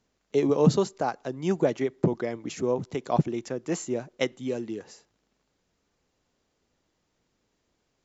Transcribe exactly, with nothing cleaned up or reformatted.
It will also start a new graduate program which will take off later this year at the earliest.